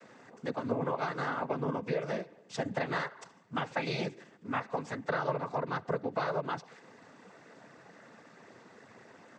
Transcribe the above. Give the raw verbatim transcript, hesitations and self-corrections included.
de cuando uno gana o cuando uno pierde, se entrena más feliz, más concentrado, a lo mejor más preocupado, más...